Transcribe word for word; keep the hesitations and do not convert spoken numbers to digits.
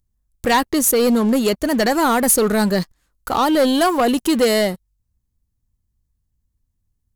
Practice செய்யணும்னு எத்தனை தடவை ஆட சொல்றாங்க, காலெல்லாம் வலிக்குதே.